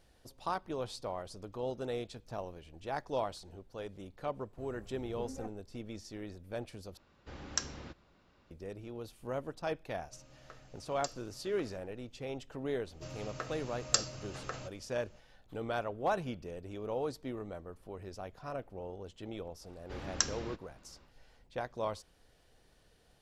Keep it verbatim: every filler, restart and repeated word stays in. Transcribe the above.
Popular stars of the golden age of television. Jack Larson, who played the cub reporter Jimmy Olsen in the T V series Adventures of he did, he was forever typecast. And so after the series ended, he changed careers and became a playwright and producer. But he said no matter what he did, he would always be remembered for his iconic role as Jimmy Olsen, and he had no regrets. Jack Larson